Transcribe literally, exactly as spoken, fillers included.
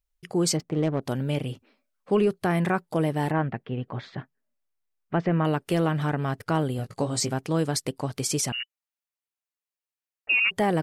ikuisesti levoton meri, huljuttaen rakkolevää rantakivikossa. Vasemmalla kellanharmaat kalliot kohosivat loivasti kohti sisä. Täällä